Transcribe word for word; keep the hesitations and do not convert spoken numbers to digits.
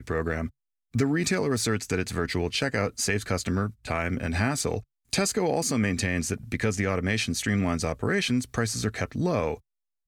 program. The retailer asserts that its virtual checkout saves customer time and hassle. Tesco also maintains that because the automation streamlines operations, prices are kept low.